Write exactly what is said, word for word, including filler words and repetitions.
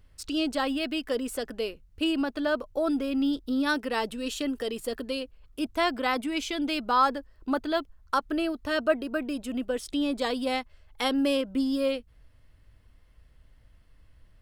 टियें जाइयै बी करी सकदे फ्ही मतलब होंदे नी इ'यां ग्रैजुएशन करी सकदे इत्थै ग्रैजुएशन दे बाद मतलब अपने उत्थै बड्डी बड्डी यूनिवर्सिटियें जाइयै ऐम्म.ए. बीए